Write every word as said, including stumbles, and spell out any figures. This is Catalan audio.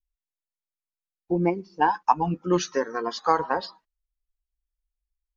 Comença amb un clúster de les cordes.